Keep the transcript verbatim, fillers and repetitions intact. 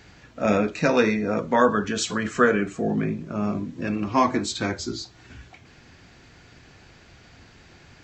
Uh, Kelly uh, Barber just refretted for me um, in Hawkins, Texas.